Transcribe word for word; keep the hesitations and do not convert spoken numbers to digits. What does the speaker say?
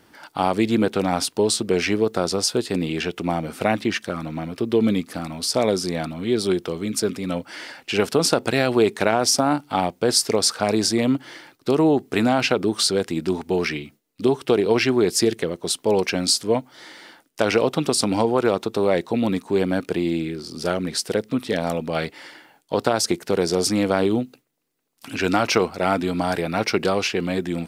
A vidíme to na spôsobe života zasvetených, že tu máme františkánov, máme tu dominikánov, salesiánov, jezuitov, vincentínov. Čiže v tom sa prejavuje krása a pestrosť chariziem, ktorú prináša Duch Svätý, Duch Boží. Duch, ktorý oživuje cirkev ako spoločenstvo. Takže o tomto som hovoril a toto aj komunikujeme pri vzájomných stretnutiach alebo aj otázky, ktoré zaznievajú, že na čo Rádio Mária, na čo ďalšie médium